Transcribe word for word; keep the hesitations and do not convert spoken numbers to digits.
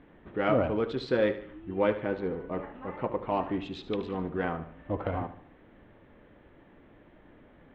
Grab. Right. So let's just say your wife has a, a, a cup of coffee. She spills it on the ground. Okay. Uh,